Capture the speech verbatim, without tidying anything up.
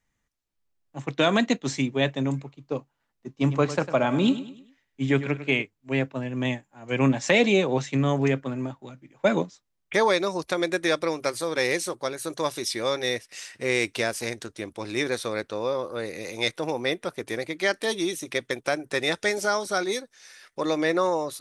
afortunadamente, pues sí, voy a tener un poquito de tiempo, tiempo extra, extra para, para mí, mí y yo, yo creo, creo que voy a ponerme a ver una serie o si no, voy a ponerme a jugar videojuegos. Qué bueno, justamente te iba a preguntar sobre eso. ¿Cuáles son tus aficiones? Eh, ¿qué haces en tus tiempos libres? Sobre todo eh, en estos momentos que tienes que quedarte allí. Si que penta- tenías pensado salir, por lo menos